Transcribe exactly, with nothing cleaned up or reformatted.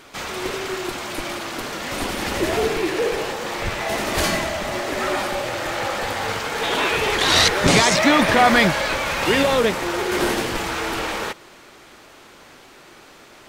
We got goo coming. Reloading.